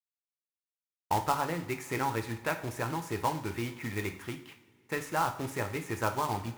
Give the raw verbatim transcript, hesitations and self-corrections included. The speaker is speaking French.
En parallèle d'excellents résultats concernant ses ventes de véhicules électriques, Tesla a conservé ses avoirs en Bitcoin.